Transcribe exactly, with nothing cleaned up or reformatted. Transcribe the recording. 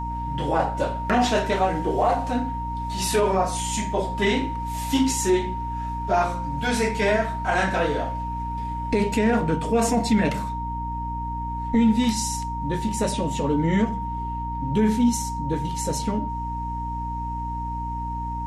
droite. Planche latérale droite qui sera supportée, fixée par deux équerres à l'intérieur. Équerre de trois centimètres. Une vis de fixation sur le mur, deux vis de fixation